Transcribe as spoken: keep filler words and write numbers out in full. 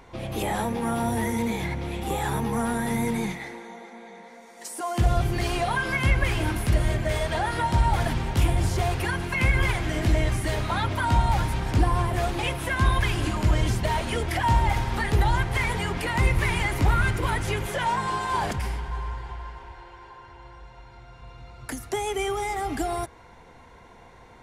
Yeah, I'm running, yeah, I'm running. So love me or leave me, I'm standing alone. Can't shake a feeling that lives in my bones. Lie to me, tell me you wish that you could, but nothing you gave me is worth what you took. Cause baby, when I'm gone